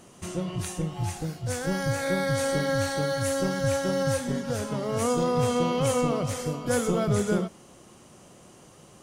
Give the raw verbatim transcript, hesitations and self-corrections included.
Del